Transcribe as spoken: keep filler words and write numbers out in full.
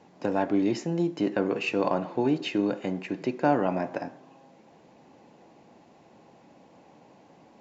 The library recently did a roadshow on Hoey Choo and Juthika Ramanathan.